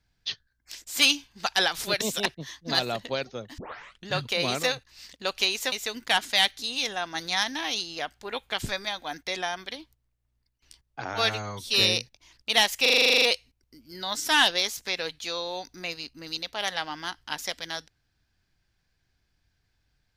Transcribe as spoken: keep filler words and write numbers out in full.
Sí, a la fuerza. A Más- la fuerza. Lo que Bueno, hice, lo que hice, hice un café aquí en la mañana y a puro café me aguanté el hambre. ah, ok. Porque, mira, es que no sabes, pero yo me, vi- me vine para la mamá hace apenas